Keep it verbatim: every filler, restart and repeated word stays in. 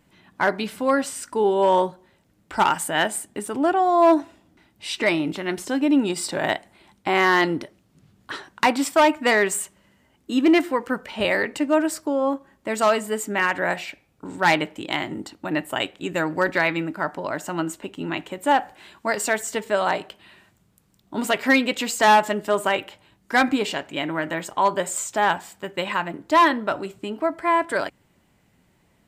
Our before school process is a little strange, and I'm still getting used to it. And I just feel like there's, even if we're prepared to go to school, there's always this mad rush right at the end when it's like either we're driving the carpool or someone's picking my kids up, where it starts to feel like almost like hurry and get your stuff, and feels like grumpy-ish at the end, where there's all this stuff that they haven't done, but we think we're prepped, or like